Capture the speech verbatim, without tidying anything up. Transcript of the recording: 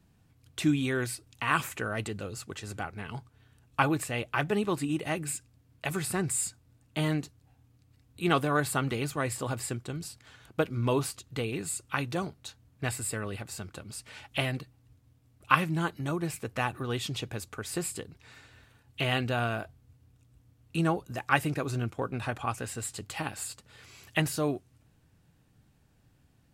two years after I did those, which is about now, I would say I've been able to eat eggs ever since. And, you know, there are some days where I still have symptoms, but most days I don't necessarily have symptoms. And I've not noticed that that relationship has persisted. And, uh, you know, th- I think that was an important hypothesis to test. And so